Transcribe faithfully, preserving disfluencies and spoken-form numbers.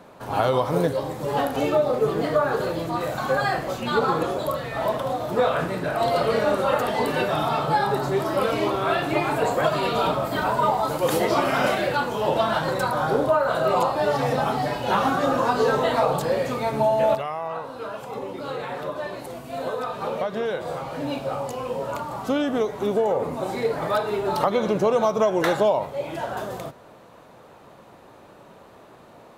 아이고 한 입. 그냥 안 된다. 사실 수입이고 가격이 좀 저렴하더라고요. 그래서